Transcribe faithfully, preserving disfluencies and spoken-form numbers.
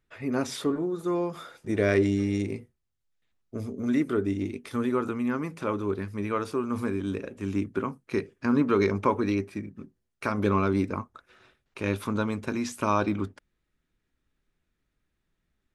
In assoluto direi un, un libro di, che non ricordo minimamente l'autore, mi ricordo solo il nome del, del libro, che è un libro che è un po' quelli che ti cambiano la vita, che è il fondamentalista riluttante.